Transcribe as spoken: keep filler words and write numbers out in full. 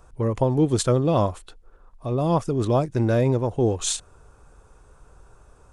whereupon Wolverstone laughed, a laugh that was like the neighing of a horse.